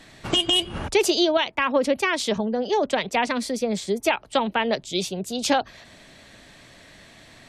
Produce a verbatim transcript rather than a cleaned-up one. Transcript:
这起意外，大货车驾驶红灯右转，加上视线死角，撞翻了直行机车。